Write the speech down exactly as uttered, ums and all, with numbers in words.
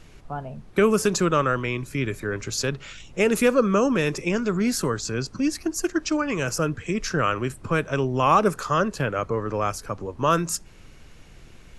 Funny. Go listen to it on our main feed if you're interested. And if you have a moment and the resources, please consider joining us on Patreon. We've put a lot of content up over the last couple of months.